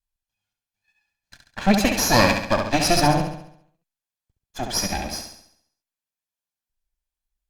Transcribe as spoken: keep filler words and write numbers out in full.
Critics say that this is all subsidized.